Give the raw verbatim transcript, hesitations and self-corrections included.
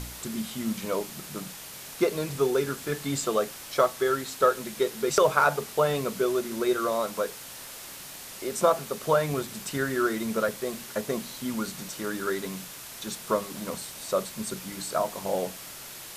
to be huge. You know, the, getting into the later fifties, so like Chuck Berry starting to get, they still had the playing ability later on, but it's not that the playing was deteriorating, but I think I think he was deteriorating just from, you know, substance abuse, alcohol,